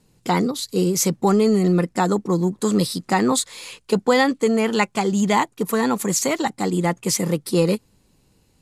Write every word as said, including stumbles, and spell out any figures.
mexicanos, eh, se ponen en el mercado productos mexicanos que puedan tener la calidad, que puedan ofrecer la calidad que se requiere.